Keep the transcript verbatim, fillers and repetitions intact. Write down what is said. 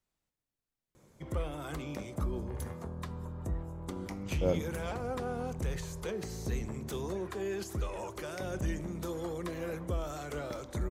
Panico, gira la testa e sento che sto cadendo nel baratro.